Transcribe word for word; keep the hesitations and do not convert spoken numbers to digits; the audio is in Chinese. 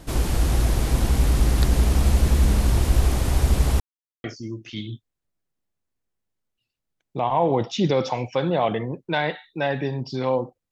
S U P。然后我记得从粉鸟林那那一边之后，